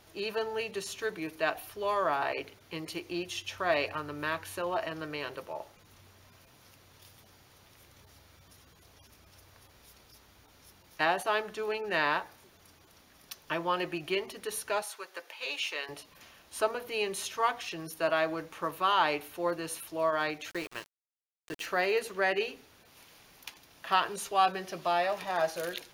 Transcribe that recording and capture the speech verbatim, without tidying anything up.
Evenly distribute that fluoride into each tray on the maxilla and the mandible. As I'm doing that, I want to begin to discuss with the patient some of the instructions that I would provide for this fluoride treatment. The tray is ready. Cotton swab into Biohazard.